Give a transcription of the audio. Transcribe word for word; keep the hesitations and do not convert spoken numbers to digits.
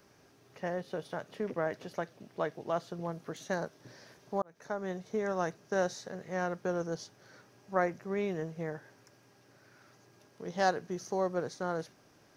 Okay, so it's not too bright, just like, like less than one percent. I want to come in here like this and add a bit of this bright green in here. We had it before, but it's not as